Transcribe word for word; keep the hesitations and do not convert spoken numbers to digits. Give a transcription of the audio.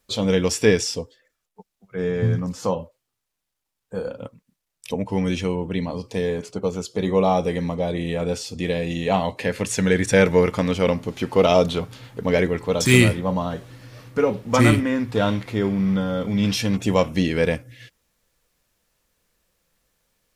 ci andrei lo stesso. Oppure, non so, eh, comunque come dicevo prima, tutte, tutte cose spericolate che magari adesso direi, ah ok, forse me le riservo per quando ci avrò un po' più coraggio, e magari quel coraggio non Sì, arriva mai. Però sì. banalmente anche un, un incentivo a vivere.